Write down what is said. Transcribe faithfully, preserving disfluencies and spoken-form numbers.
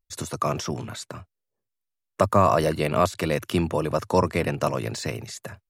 istustakaan suunnasta. Takaa-ajajien askeleet kimpoilivat korkeiden talojen seinistä.